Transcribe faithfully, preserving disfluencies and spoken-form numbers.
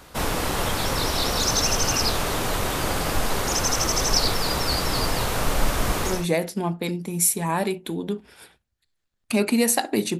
Projeto numa penitenciária e tudo. Eu queria saber, tipo,